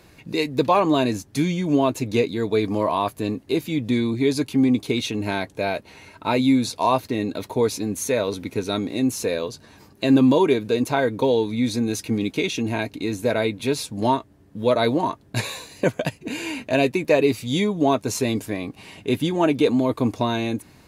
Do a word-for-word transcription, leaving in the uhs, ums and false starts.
The, the bottom line is, do you want to get your wave more often? If you do, here's a communication hack that I use often, of course, in sales, because I'm in sales. And the motive, the entire goal of using this communication hack is that I just want what I want. Right? And I think that if you want the same thing, if you want to get more compliant,